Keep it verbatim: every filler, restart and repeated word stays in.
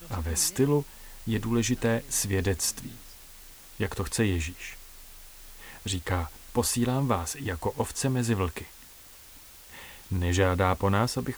A ve stylu je důležité svědectví. Jak to chce Ježíš. Říká, posílám vás jako ovce mezi vlky. Nežádá po nás, abychom